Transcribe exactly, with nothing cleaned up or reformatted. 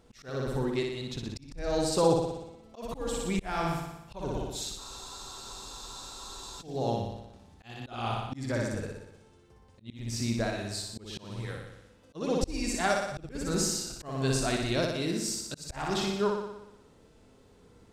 trailer before we get into the details. So, of course, we have hoverboats. So long. And uh, these guys did it. And you can see that is what's shown here. A little tease at the business from this idea is establishing your